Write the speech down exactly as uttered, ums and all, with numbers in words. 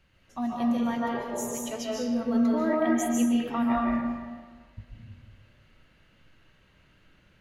on intellectuals such as Bruno Latour and Stephen Conner.